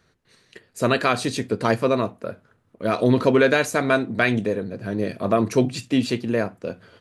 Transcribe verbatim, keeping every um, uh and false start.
Sana karşı çıktı, tayfadan attı. Ya onu kabul edersen ben ben giderim dedi. Hani adam çok ciddi bir şekilde yaptı.